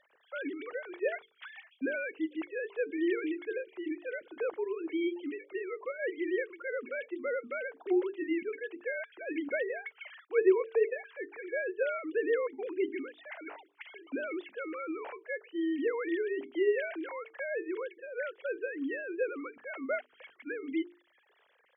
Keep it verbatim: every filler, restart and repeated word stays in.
Haleluya. Na kijiji cha bilioni thelathini sarafu za Burundi kimepewa kwa ajili ya kukarabati barabara kuu zilizo katika hali mbaya. Waziri wa fedha alitangaza mbele ya wabunge Jumatano. Na mshikamano kati ya waliorejea na wakazi wa tarafa za Nyanza na Makamba